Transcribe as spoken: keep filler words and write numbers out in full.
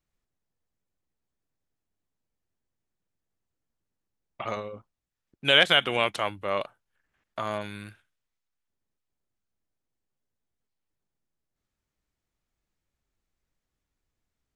Uh, no, that's not the one I'm talking about. Um,